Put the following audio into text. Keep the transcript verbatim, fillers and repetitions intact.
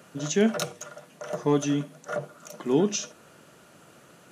Widzicie? Wchodzi klucz.